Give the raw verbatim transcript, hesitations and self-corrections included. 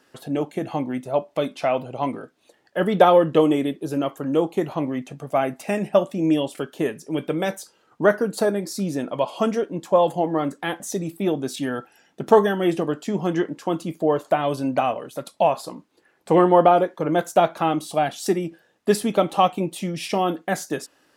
to No Kid Hungry to help fight childhood hunger. Every dollar donated is enough for No Kid Hungry to provide ten healthy meals for kids. And with the Mets' record-setting season of one hundred twelve home runs at Citi Field this year, the program raised over two hundred twenty-four thousand dollars. That's awesome. To learn more about it, go to Mets dot com slash city. This week I'm talking to Sean Estes.